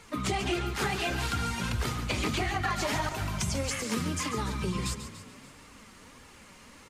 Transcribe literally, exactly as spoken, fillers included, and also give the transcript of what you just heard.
Take it, break it. If you care about your health, seriously, you need to not be yourself.